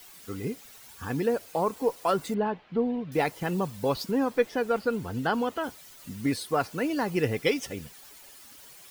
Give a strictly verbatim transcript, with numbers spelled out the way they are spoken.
हरूले हामीलाई अर्को अल्छी लाग्दो व्याख्यानमा बस्ने अपेक्षा गर्छन् भन्दा म त विश्वास नै लागिरहेकै छैन।